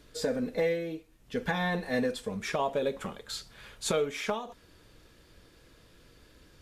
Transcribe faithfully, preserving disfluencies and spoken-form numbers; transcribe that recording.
seven A, Japan, and it's from Sharp Electronics. So Sharp